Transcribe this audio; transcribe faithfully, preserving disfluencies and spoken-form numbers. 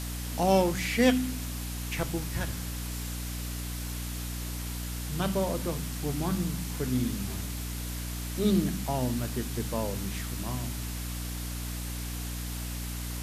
عاشق کبوتر است. مبادا گمان کنیم این آمده به بال شما